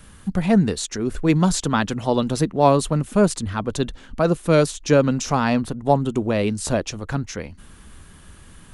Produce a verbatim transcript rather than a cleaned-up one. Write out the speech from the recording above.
To comprehend this truth, we must imagine Holland as it was when first inhabited by the first German tribes that wandered away in search of a country.